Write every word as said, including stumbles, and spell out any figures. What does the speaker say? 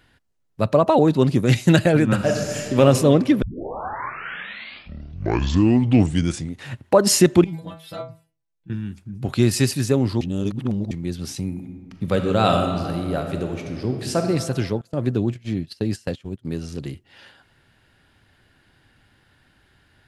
Vai pra lá pra oito o ano que vem, na realidade. E vai lançar o ano que vem. Mas eu duvido, assim. Pode ser por enquanto, sabe? Uhum. Porque se eles fizerem um jogo do mundo mesmo, assim, e vai durar anos aí, a vida útil do jogo, você sabe que tem certos jogos que tem uma vida útil de seis, sete, oito meses ali.